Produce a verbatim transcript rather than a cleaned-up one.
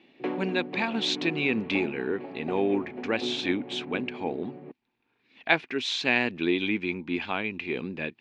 When the Palestinian dealer in old dress suits went home, after sadly leaving behind him that